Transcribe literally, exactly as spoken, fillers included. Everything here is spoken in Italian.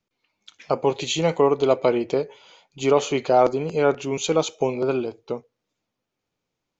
La porticina color della parete girò sui cardini e raggiunse la sponda del letto.